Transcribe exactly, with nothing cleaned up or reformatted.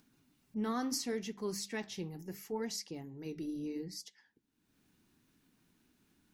Non-surgical stretching of the foreskin may be used.